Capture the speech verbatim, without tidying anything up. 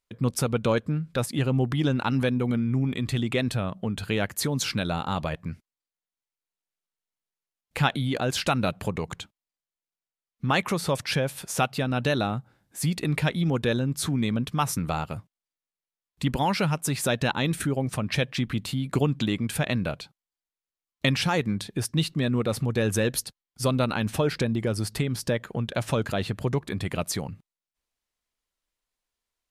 Nutzer bedeuten, dass ihre mobilen Anwendungen nun intelligenter und reaktionsschneller arbeiten. K I als Standardprodukt. Microsoft-Chef Satya Nadella sieht in K I-Modellen zunehmend Massenware. Die Branche hat sich seit der Einführung von ChatGPT grundlegend verändert. Entscheidend ist nicht mehr nur das Modell selbst, sondern ein vollständiger Systemstack und erfolgreiche Produktintegration.